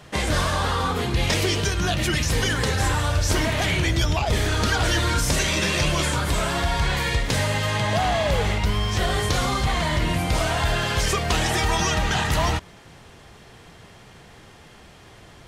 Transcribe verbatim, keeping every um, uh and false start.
If he didn't let you experience some pain in your life, now you can see that it was somebody's ever looked back on.